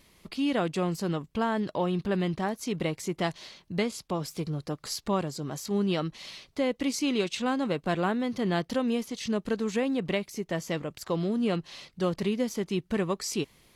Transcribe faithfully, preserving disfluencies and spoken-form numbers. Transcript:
Kira o Johnsonov plan o implementaciji Brexita bez postignutog sporazuma s Unijom, te prisilio članove parlamenta na tromjesečno produženje Brexita s Europskom unijom do trideset prvog siječnja.